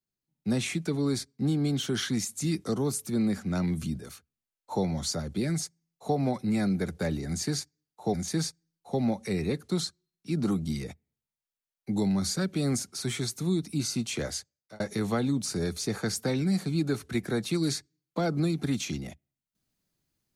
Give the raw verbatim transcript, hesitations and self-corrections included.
Насчитывалось не меньше шести родственных нам видов: Homo sapiens, Homo neanderthalensis, Homo, Homo erectus и другие. Homo sapiens существует и сейчас, а эволюция всех остальных видов прекратилась по одной причине.